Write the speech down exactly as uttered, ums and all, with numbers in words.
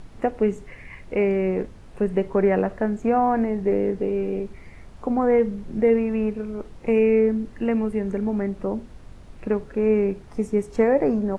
pues, eh, pues de corear las canciones, de, de como de, de vivir eh, la emoción del momento. Creo que, que sí es chévere y no